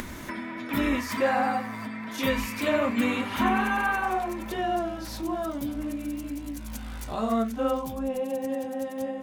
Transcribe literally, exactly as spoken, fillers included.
Please God, just tell me, how does one leave on the way?